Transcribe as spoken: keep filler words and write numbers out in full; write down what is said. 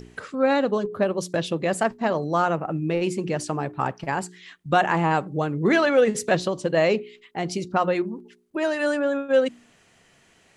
incredible, incredible special guests. I've had a lot of amazing guests on my podcast, but I have one really, really special today. And she's probably really, really, really, really